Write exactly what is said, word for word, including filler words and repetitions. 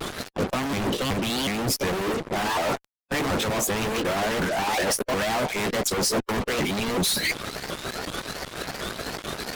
The farming can be used to uh, pretty much almost any regard uh, as the layout, and that's also appropriate use.